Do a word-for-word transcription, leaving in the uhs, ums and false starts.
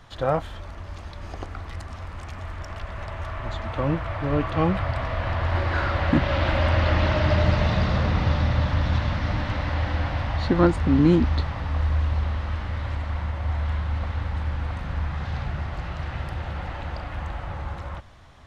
Stuff. That's my tongue, the right tongue. She wants the meat.